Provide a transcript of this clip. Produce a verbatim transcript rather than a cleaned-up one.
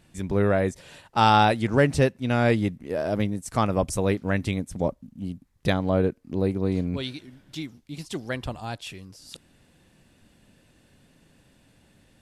and Blu-rays. Uh, you'd rent it, you know. You'd, I mean, it's kind of obsolete renting. It's what you download it legally, and well, you, do you, you can still rent on iTunes.